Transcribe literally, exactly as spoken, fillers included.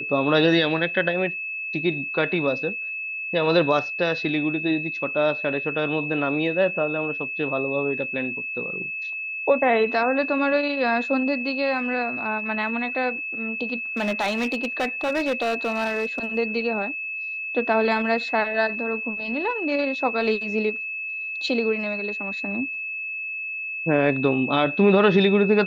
তো আমরা যদি এমন একটা টাইমে টিকিট কাটি বাসের, যে আমাদের বাসটা শিলিগুড়িতে যদি ছটা সাড়ে ছটার মধ্যে নামিয়ে দেয়, তাহলে আমরা সবচেয়ে ভালোভাবে এটা প্ল্যান করতে পারবো। ওটাই তাহলে তোমার ওই আহ, সন্ধ্যের দিকে আমরা আহ, মানে এমন একটা টিকিট মানে টাইমে টিকিট কাটতে হবে যেটা তোমার ওই সন্ধ্যের দিকে হয়। তো তাহলে আমরা সারা রাত ধরো ঘুমিয়ে নিলাম, দিয়ে সকালে ইজিলি শিলিগুড়ি নেমে গেলে সমস্যা নেই। হ্যাঁ একদম। আর তুমি ধরো শিলিগুড়ি থেকে